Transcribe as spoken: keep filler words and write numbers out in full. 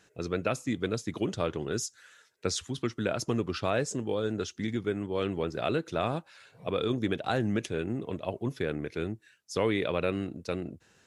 Also wenn das die, wenn das die Grundhaltung ist, dass Fußballspieler erstmal nur bescheißen wollen, das Spiel gewinnen wollen, wollen sie alle, klar, aber irgendwie mit allen Mitteln und auch unfairen Mitteln, sorry, aber dann, dann